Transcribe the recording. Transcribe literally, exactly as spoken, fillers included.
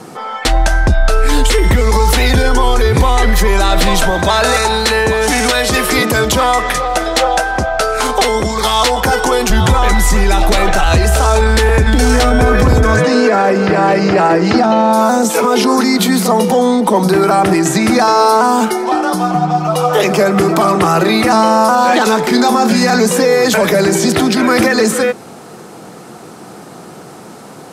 J'suis que le reflet de mon époque. Tu me fais la vie, j'm'en bats les lèvres. J'suis loin, j'ai frites un choc. On roulera aux quatre coins du bloc. Même si la cuenta est salée. Bien buenos días, aïe aïe aïe aïe. Ma jolie, tu sens bon comme de l'amnésia. Et qu'elle me parle Maria. Y'en a qu'une dans ma vie, elle le sait. J'vois qu'elle insiste tout du moins qu'elle essaie.